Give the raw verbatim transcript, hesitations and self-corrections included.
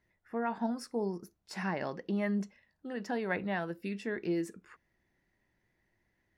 for a homeschool child. And I'm going to tell you right now, the future is